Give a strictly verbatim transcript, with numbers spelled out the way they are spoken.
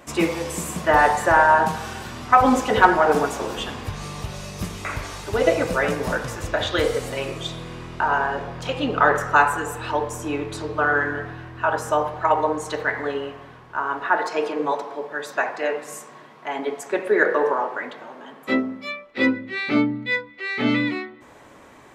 students that uh, problems can have more than one solution. The way that your brain works, especially at this age, uh, taking arts classes helps you to learn how to solve problems differently, um, how to take in multiple perspectives, and it's good for your overall brain development.